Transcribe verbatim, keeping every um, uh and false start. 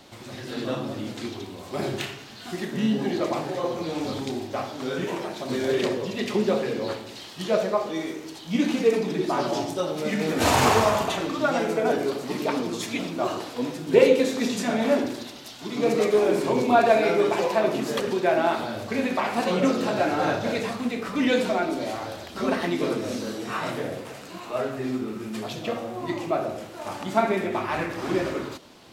그게 미인들이 다 만들어서 이게 전자세예요. 이 자세가 이렇게 되는 분들이 많죠. 이렇게 되는 끌어내니까 이렇게 한번 숙여진다. 왜 이렇게 숙여지냐면은 우리가 이제 그 경마장에 그 말타는 기술을 보잖아. 그런데 말타는 이렇게 하잖아. 그게 자꾸 이제 그걸 연상하는 거야. 그건 아니거든요. 아시죠? 이게 기마다. 이 상태에 이제 말을 보내는 거죠.